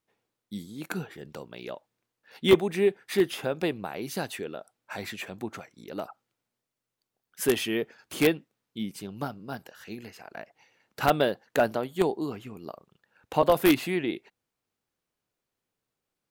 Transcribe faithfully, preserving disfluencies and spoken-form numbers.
一个人都没有，也不知是全被埋下去了，还是全部转移了。此时天已经慢慢的黑了下来，他们感到又饿又冷，跑到废墟里